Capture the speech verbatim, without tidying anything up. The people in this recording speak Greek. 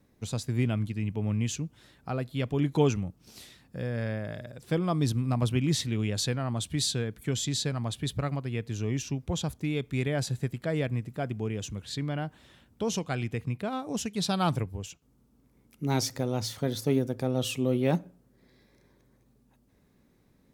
μπροστά στη δύναμη και την υπομονή σου, αλλά και για πολύ κόσμο. Ε, θέλω να, μις, να μας μιλήσει λίγο για σένα, να μας πεις ποιος είσαι, να μας πεις πράγματα για τη ζωή σου, πώς αυτή επηρέασε θετικά ή αρνητικά την πορεία σου μέχρι σήμερα, τόσο καλλιτεχνικά όσο και σαν άνθρωπος. Να είσαι καλά, σε ευχαριστώ για τα καλά σου λόγια.